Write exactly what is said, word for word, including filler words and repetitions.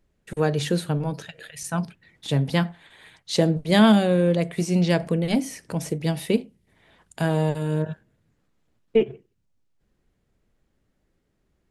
Tu vois, les choses vraiment très, très simples. J'aime bien. J'aime bien euh, la cuisine japonaise quand c'est bien fait. Euh, et-